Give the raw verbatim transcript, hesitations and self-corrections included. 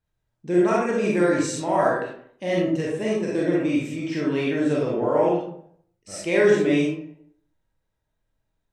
they're not going to be very smart. And to think that they're going to be future leaders of the world scares me.